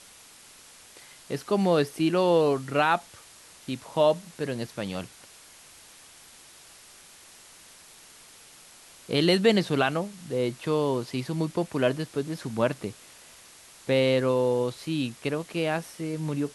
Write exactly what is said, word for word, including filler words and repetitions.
Es como estilo rap, hip hop, pero en español. Él es venezolano, de hecho se hizo muy popular después de su muerte. Pero sí, creo que hace, murió